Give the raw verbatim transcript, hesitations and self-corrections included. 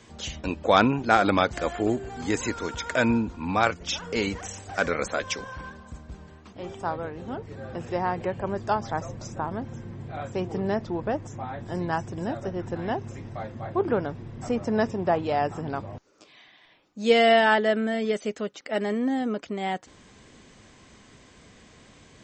እንኳን ለዓለም አቀፉ የሴቶች ቀን ማርች ኤይት አደረሳችሁ። ኤልሳበር ይሁን እዚህ ሀገር ከመጣሁ አስራ ስድስት ዓመት ሴትነት ውበት፣ እናትነት፣ እህትነት ሁሉንም ሴትነት እንዳያያዝህ ነው። የዓለም የሴቶች ቀንን ምክንያት